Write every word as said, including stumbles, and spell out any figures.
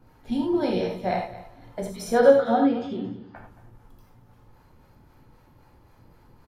Tingling effect is pseudocognitive.